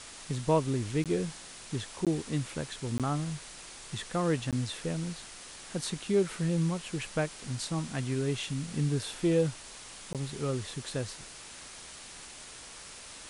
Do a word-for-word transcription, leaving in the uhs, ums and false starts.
his bodily vigor, his cool, inflexible manner, his courage and his fairness, had secured for him much respect and some adulation in the sphere of his early successes.